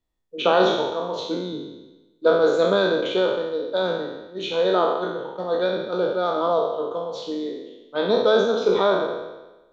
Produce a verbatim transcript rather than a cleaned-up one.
مش عايز حكام مصريين. لما الزمالك شاف ان الاهلي مش هيلعب غير بحكام اجانب قال لك لا انا هلعب بحكام مصريين، مع ان انت عايز نفس الحاجه.